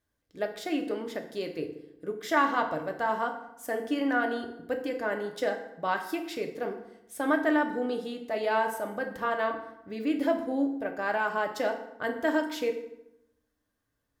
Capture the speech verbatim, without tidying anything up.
लक्षयितुं शक्येते। रुक्षाः पर्वताः, सङ्कीर्णानि उपत्यकानि च बाह्यक्षेत्रं, समतलभूमिः, तया सम्बद्धानां विविधभूप्रकाराः च अन्तःक्षेत्रम्।